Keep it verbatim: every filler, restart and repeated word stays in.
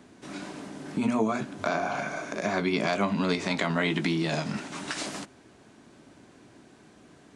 You know what, uh, Abby, I don't really think I'm ready to be, um...